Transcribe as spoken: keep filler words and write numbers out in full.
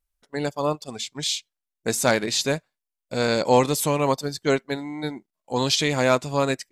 öğretmeniyle falan tanışmış vesaire işte. Ee, orada sonra matematik öğretmeninin onun şeyi hayata falan etki,